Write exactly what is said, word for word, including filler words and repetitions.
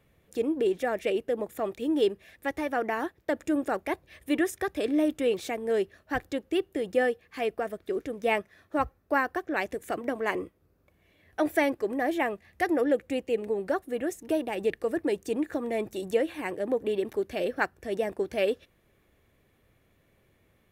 Chính bị rò rỉ từ một phòng thí nghiệm và thay vào đó tập trung vào cách virus có thể lây truyền sang người hoặc trực tiếp từ dơi hay qua vật chủ trung gian hoặc qua các loại thực phẩm đông lạnh. Ông Fan cũng nói rằng các nỗ lực truy tìm nguồn gốc virus gây đại dịch Covid mười chín không nên chỉ giới hạn ở một địa điểm cụ thể hoặc thời gian cụ thể,